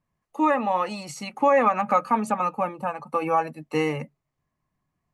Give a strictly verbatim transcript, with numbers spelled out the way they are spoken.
声もいいし、声はなんか神様の声みたいなことを言われてて、